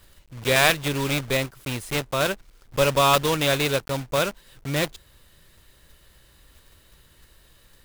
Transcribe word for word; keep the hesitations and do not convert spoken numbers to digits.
गैर जरूरी बैंक फीसें पर बर्बाद होने आह्‌ली रकमा पर में